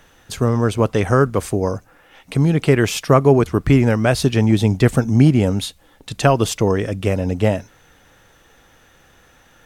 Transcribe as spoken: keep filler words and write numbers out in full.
remembers what they heard before. Communicators struggle with repeating their message and using different mediums to tell the story again and again.